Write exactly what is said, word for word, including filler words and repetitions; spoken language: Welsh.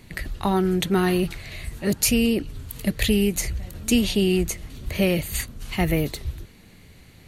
Ond mae y tŷ, y pryd, di hyd, peth hefyd.